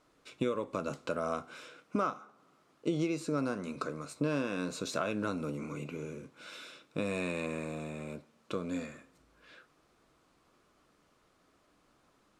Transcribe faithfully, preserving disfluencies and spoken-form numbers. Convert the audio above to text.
ヨーロッパだったらまあイギリスが何人かいますね。そしてアイルランドにもいる。えー、っとね